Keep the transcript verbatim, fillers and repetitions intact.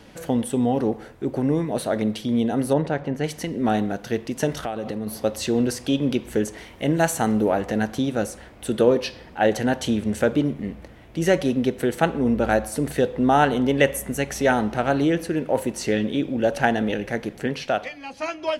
Alfonso Moro, Ökonom aus Argentinien, am Sonntag, den sechzehnten Mai in Madrid, die zentrale Demonstration des Gegengipfels Enlazando Alternativas, zu Deutsch Alternativen verbinden. Dieser Gegengipfel fand nun bereits zum vierten Mal in den letzten sechs Jahren parallel zu den offiziellen E U-Lateinamerika-Gipfeln statt.